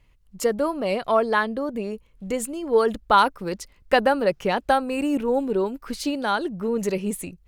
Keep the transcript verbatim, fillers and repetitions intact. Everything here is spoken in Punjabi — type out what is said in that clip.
ਜਦੋਂ ਮੈਂ ਓਰਲੈਂਡੋ ਦੇ ਡਿਜ਼ਨੀਵਰਲਡ ਪਾਰਕ ਵਿੱਚ ਕਦਮ ਰੱਖਿਆ ਤਾਂ ਮੇਰੀ ਰੋਮ ਰੋਮ ਖ਼ੁਸ਼ੀ ਨਾਲ ਗੂੰਜ ਰਹੀ ਸੀ।